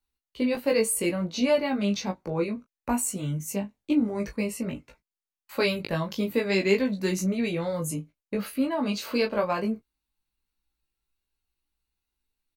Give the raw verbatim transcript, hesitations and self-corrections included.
que me ofereceram diariamente apoio, paciência e muito conhecimento. Foi então que, em fevereiro de dois mil e onze, eu finalmente fui aprovada em